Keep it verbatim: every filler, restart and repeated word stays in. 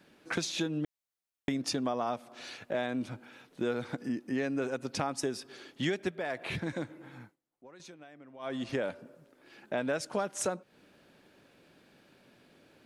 Christian meeting in my life, and the Ian at the time says, "You at the back, what is your name and why are you here?" And that's quite something.